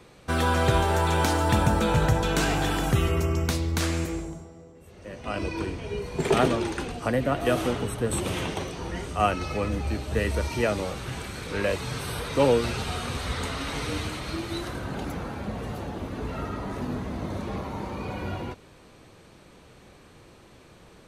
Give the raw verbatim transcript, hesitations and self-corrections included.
I'm Queen. I'm Haneda Airport Station. I'm going to play the piano. Let's go.